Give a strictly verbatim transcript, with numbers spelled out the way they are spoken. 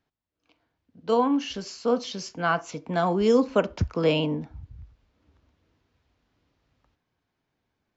дом шестьсот шестнадцать на уилфорд клейн